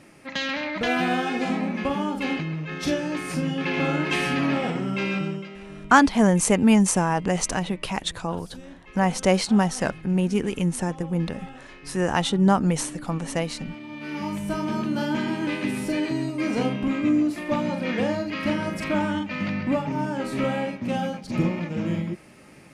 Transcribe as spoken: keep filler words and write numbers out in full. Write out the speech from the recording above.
Aunt Helen sent me inside lest I should catch cold, and I stationed myself immediately inside the window so that I should not miss the conversation.